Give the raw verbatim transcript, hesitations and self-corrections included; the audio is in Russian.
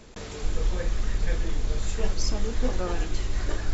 салют поговорить